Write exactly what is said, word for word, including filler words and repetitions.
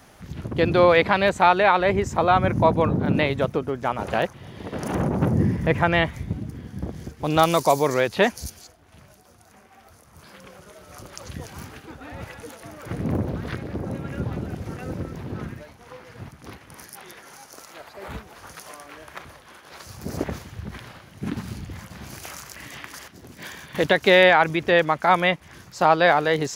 কিন্তু এখানে সালেহ আলাইহিস সালামের কবর নেই যতদূর জানা যায়। এখানে অন্যান্য কবর রয়েছে। এটাকে আরবিতে মাকামে সালেহ আলাইহিস